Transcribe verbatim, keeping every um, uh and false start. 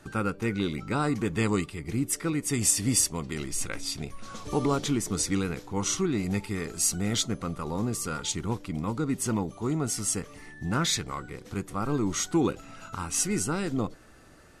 Tada teglili gajbe, devojke grickalice i svi smo bili srećni. Oblačili smo svilene košulje i neke smešne pantalone sa širokim nogavicama u kojima su se naše noge pretvarale u štule, a svi zajedno